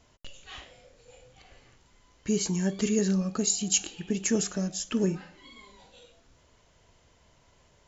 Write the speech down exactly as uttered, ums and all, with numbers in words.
песня отрезала косички и прическа отстой